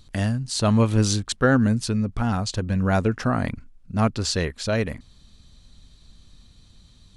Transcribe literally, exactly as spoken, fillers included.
and some of his experiments in the past have been rather trying, not to say exciting.